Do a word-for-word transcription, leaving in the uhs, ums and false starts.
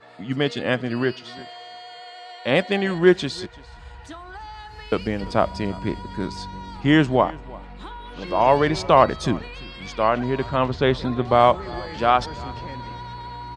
You mentioned Anthony Richardson. Anthony Richardson ended up being a top ten pick because here's why. It's already started too. You're starting to hear the conversations about Josh